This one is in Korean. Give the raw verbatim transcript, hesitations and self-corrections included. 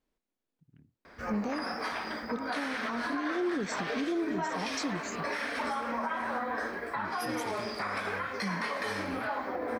근데 보통 아군이 일 인도 있어. 일 인도 있어. 확실히 있어. 응.